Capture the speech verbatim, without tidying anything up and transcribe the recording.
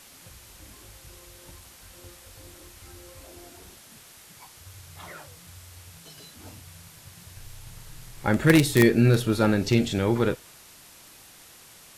I'm pretty certain this was unintentional, but it